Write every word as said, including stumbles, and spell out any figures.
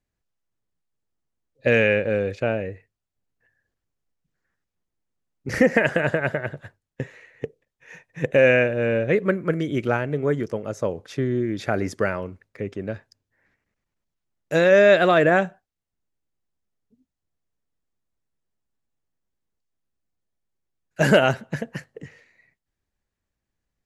เออเออใช่ เออเออเฮ้ยมันมันมีอีกร้านหนึ่งว่าอยู่ตรงอโศกชื่อชาลีสบราวน์เคยกินนะเอออร่อยนะ